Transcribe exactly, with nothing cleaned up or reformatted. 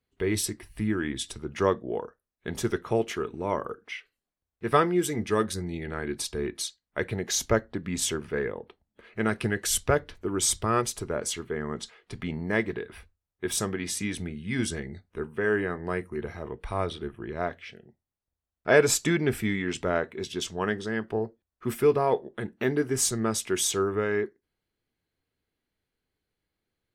basic theories to the drug war and to the culture at large. If I'm using drugs in the United States, I can expect to be surveilled, and I can expect the response to that surveillance to be negative. If somebody sees me using, they're very unlikely to have a positive reaction. I had a student a few years back, as just one example, who filled out an end of the semester survey.